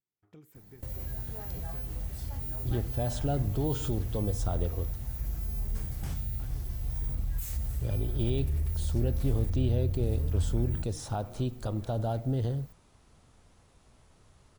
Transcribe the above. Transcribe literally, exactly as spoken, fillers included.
ये फैसला दो सूरतों में सादिर होता है। यानी एक सूरत ये होती है कि रसूल के साथी कम तादाद में हैं